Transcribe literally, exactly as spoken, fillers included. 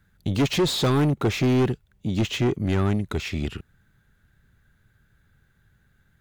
یہِ چھِ سٲنۍ کٔشیٖر یہِ چھِ میٲنۍ کٔشیٖر۔